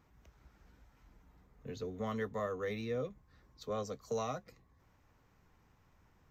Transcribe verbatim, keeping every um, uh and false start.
There's a Wonder Bar radio, as well as a clock.